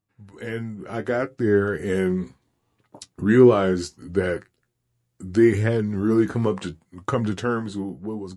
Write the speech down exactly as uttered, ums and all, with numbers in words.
And I got there and realized that they hadn't really come up to come to terms with what was